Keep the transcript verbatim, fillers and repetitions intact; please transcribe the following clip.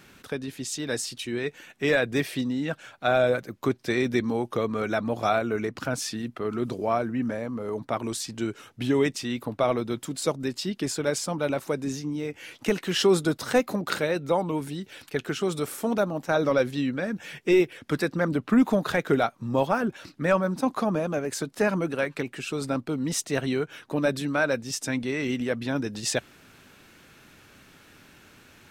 très difficile à situer et à définir à côté des mots comme la morale, les principes, le droit lui-même. On parle aussi de bioéthique, on parle de toutes sortes d'éthiques et cela semble à la fois désigner quelque chose de très concret dans nos vies, quelque chose de fondamental dans la vie humaine et peut-être même de plus concret que la morale, mais en même temps quand même avec ce terme grec, quelque chose d'un peu mystérieux qu'on a du mal à distinguer et il y a bien des discernements.